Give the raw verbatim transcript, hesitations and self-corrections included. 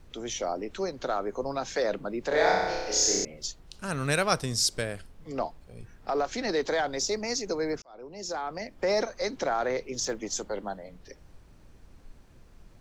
ufficiali, tu entravi con una ferma di tre anni e sei mesi. Ah, non eravate in S P E? No. Okay. Alla fine dei tre anni e sei mesi dovevi fare un esame per entrare in servizio permanente.